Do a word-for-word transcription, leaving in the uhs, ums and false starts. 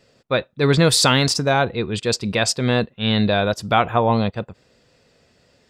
But there was no science to that. It was just a guesstimate, and uh, that's about how long I cut the